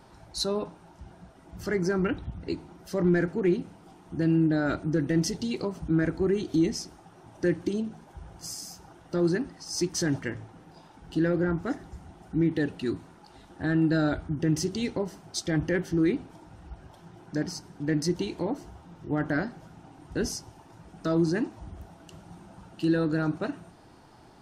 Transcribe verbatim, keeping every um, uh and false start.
So for example, for mercury, then uh, the density of mercury is thirteen thousand six hundred kilogram per meter cube, and the density of standard fluid, that is density of water, is one thousand kilogram per